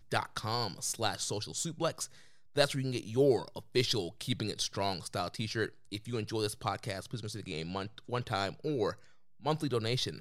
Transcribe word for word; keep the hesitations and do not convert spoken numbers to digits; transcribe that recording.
dot com slash social suplex. That's where you can get your official Keeping It Strong style t-shirt. If you enjoy this podcast, please consider getting a month, one-time or monthly donation